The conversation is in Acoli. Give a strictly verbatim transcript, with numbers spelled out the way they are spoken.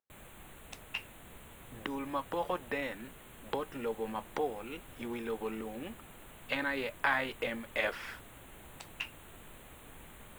Dul ma poko den bot lobo mapol i wi lobo lung en aye I M F.